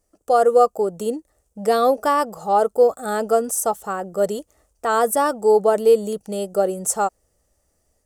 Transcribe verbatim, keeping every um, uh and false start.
पर्वको दिन, गाउँका घरको आँगन सफा गरी ताजा गोबरले लिप्ने गरिन्छ।